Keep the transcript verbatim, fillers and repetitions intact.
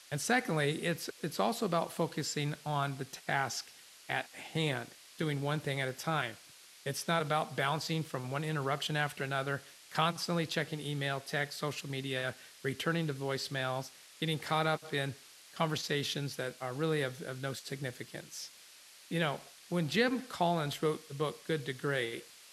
And secondly, it's it's also about focusing on the task at hand, doing one thing at a time. It's not about bouncing from one interruption after another, constantly checking email, text, social media, returning to voicemails, getting caught up in conversations that are really of, of no significance. You know, when Jim Collins wrote the book Good to Great,